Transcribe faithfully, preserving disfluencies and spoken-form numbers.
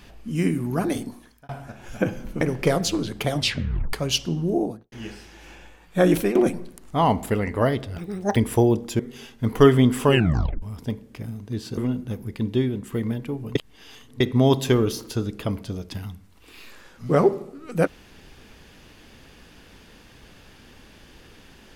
You running Metal Council as a council coastal ward. Yes. How are you feeling? Oh, I'm feeling great. I'm looking forward to improving Fremantle. I think uh, there's something that we can do in Fremantle and get more tourists to the, come to the town. Well, that